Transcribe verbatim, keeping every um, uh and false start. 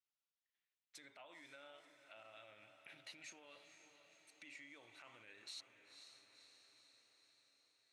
这个岛屿呢，呃，听说必须用他们的